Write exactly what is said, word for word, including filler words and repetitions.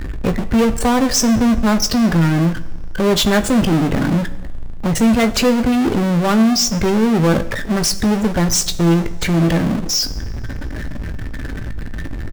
If it be a thought of something past and gone, for which nothing can be done, I think activity in one's daily work must be the best aid to endurance.